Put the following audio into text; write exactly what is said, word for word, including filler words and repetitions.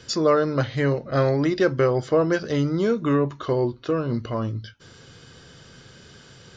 Lauren Mayhew and Lydia Bell formed a new group called Turning Point.